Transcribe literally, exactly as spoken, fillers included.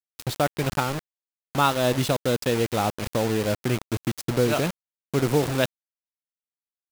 van start kunnen gaan. Maar uh, die zat uh, twee weken later echt alweer uh, flink op de fiets te beuken. Ja. Voor de volgende wedstrijd.